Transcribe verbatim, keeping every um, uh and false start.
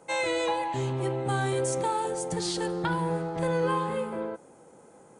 You're buying stars to shut out the light.